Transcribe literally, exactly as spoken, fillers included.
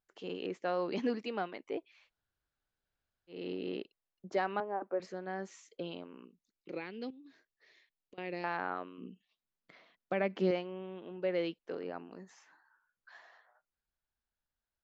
que he estado viendo últimamente, eh, llaman a personas em, random para, mm, para que den un veredicto, digamos.